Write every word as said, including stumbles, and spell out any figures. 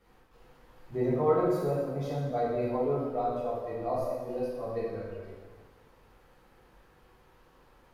The recordings were commissioned by the Hollywood branch of the Los Angeles Public Library.